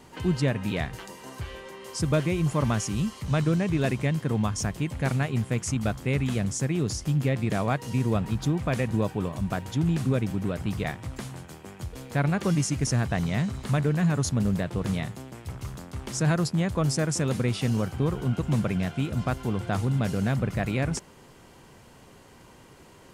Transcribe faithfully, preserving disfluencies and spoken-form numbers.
ujar dia. Sebagai informasi, Madonna dilarikan ke rumah sakit karena infeksi bakteri yang serius hingga dirawat di ruang I C U pada dua puluh empat Juni dua ribu dua puluh tiga. Karena kondisi kesehatannya, Madonna harus menunda turnya. Seharusnya konser Celebration World Tour untuk memperingati empat puluh tahun Madonna berkarir